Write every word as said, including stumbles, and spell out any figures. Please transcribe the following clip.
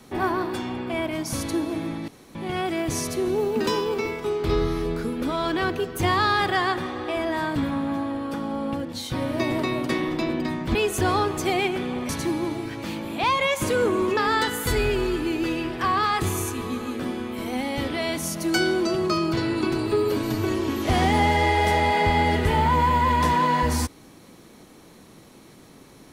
Ah, eres tú, eres tú, como una guitarra en la noche. Horizonte, tú, eres tú, así, así, eres tú.